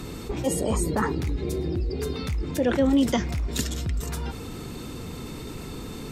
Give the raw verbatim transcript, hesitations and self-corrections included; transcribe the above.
es esta. Pero qué bonita.